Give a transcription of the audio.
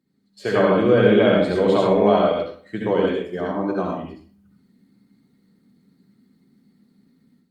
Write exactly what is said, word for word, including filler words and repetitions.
segavad õele ülemisel osal olevad hüdroelektrijaamade tammid.